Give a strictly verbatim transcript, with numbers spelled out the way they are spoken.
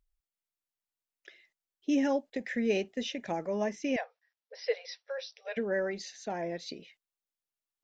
He helped to create the Chicago Lyceum, the city's first literary society.